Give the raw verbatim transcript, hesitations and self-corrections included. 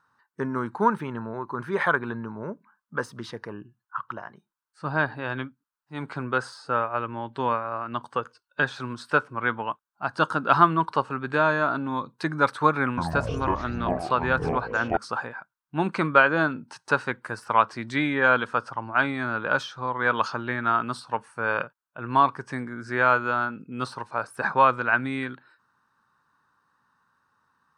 إنه يكون في نمو، يكون في حرق للنمو بس بشكل عقلاني. صحيح. يعني يمكن بس على موضوع نقطة إيش المستثمر يبغى، أعتقد أهم نقطة في البداية أنه تقدر توري المستثمر أنه اقتصاديات الوحدة عندك صحيحة. ممكن بعدين تتفق كاستراتيجية لفترة معينة لأشهر، يلا خلينا نصرف في الماركتينج زيادة، نصرف على استحواذ العميل.